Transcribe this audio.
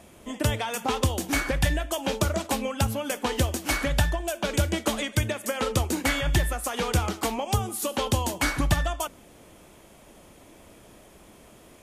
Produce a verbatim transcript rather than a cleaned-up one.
Entrega el pago, te tiene como un perro con un lazo en el cuello. Te da con el periódico y pides perdón y empiezas a llorar como manso bobo.